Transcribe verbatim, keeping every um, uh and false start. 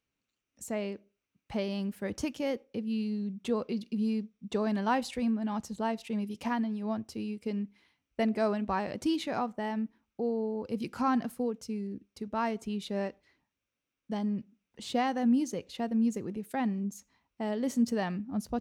say, paying for a ticket. If you jo- if you join a live stream, an artist live stream, if you can and you want to, you can then go and buy a t-shirt of them. Or if you can't afford to to buy a t-shirt, then share their music, share the music with your friends, uh, listen to them on Spotify.